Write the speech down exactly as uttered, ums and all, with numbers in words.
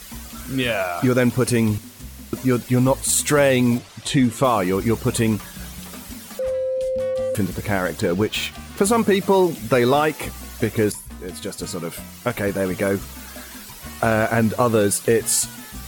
Yeah. You're then putting... You're you're not straying too far. You're you're putting into the character, which for some people they like because it's just a sort of okay, there we go, uh, and others it's